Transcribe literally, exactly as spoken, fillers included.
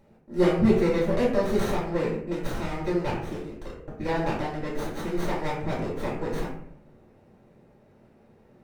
人会觉得说，哎，都是香味，你茶跟奶是一个，不要买到那个几千上万块的专柜上。